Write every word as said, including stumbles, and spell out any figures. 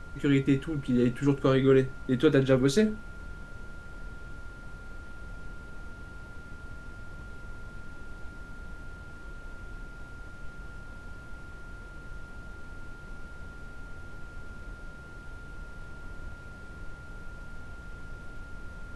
sécurité et tout, puis il y avait toujours de quoi rigoler. Et toi, t'as déjà bossé?